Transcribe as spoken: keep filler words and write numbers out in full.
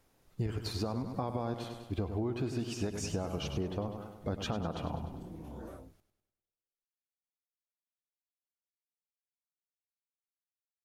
Ihre Zusammenarbeit wiederholte sich sechs Jahre später bei Chinatown.